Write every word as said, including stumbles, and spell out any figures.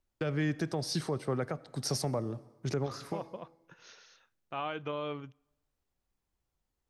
Je l'avais peut-être en six fois, tu vois. La carte coûte cinq cents balles, là. Je l'avais en six fois. Ah ouais, non,